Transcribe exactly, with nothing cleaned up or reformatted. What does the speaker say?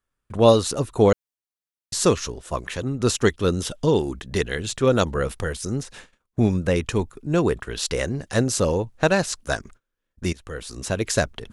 It was, of course, a social function. The Stricklands owed dinners to a number of persons whom they took no interest in, and so had asked them. These persons had accepted.